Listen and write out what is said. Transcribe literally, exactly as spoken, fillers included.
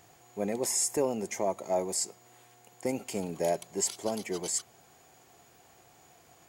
When it was still in the truck, I was thinking that this plunger was